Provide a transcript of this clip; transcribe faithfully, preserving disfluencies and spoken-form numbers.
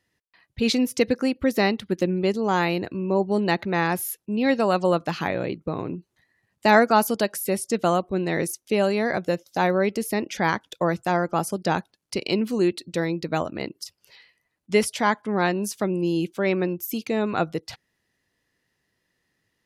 Patients typically present with a midline mobile neck mass near the level of the hyoid bone. Thyroglossal duct cysts develop when there is failure of the thyroid descent tract or thyroglossal duct to involute during development. This tract runs from the foramen cecum of the t-